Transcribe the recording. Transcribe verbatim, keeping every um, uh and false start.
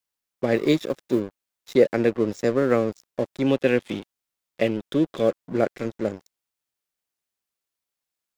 By the age of two, she had undergone several rounds of chemotherapy and two cord blood transplants.